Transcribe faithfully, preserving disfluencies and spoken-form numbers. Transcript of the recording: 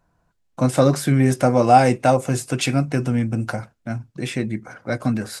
Quando falou que os primeiros estavam lá e tal, eu falei assim, tô tirando tempo de me brincar, né? Deixa ele ir, vai com Deus.